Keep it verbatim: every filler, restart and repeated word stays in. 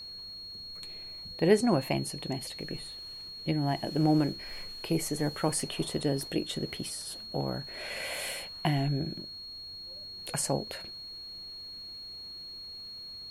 There is no offence of domestic abuse. You know, like at the moment, cases are prosecuted as breach of the peace or um, assault.